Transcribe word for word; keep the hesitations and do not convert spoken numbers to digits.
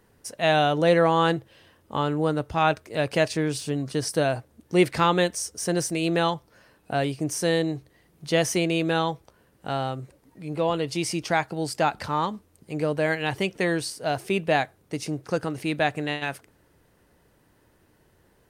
uh, later on on one of the pod uh, catchers, and just uh, leave comments. Send us an email. Uh, you can send Jesse an email. Um, you can go on to g c trackables dot com and go there. And I think there's uh, feedback that you can click on the feedback and have.